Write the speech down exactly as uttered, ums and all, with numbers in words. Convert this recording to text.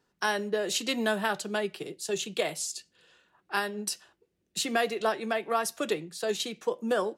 And uh, she didn't know how to make it, so she guessed. And she made it like you make rice pudding. So she put milk